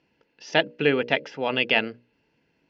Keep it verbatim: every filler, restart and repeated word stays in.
Set blue at x one again.